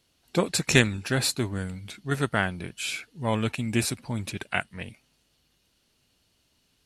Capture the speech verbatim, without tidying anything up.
Doctor Kim dressed the wound with a bandage while looking disappointed at me.